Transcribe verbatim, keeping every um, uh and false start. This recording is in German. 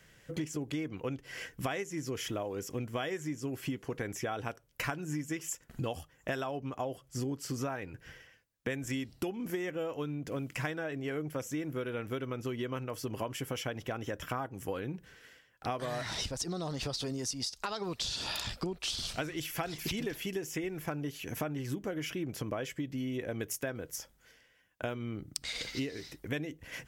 wirklich so geben. Und weil sie so schlau ist und weil sie so viel Potenzial hat, kann sie sich's noch erlauben, auch so zu sein. Wenn sie dumm wäre und, und keiner in ihr irgendwas sehen würde, dann würde man so jemanden auf so einem Raumschiff wahrscheinlich gar nicht ertragen wollen. Aber ich weiß immer noch nicht, was du in ihr siehst. Aber gut, gut. Also ich fand viele, viele Szenen fand ich, fand ich super geschrieben. Zum Beispiel die äh, mit Stamets. Ähm, wenn ich,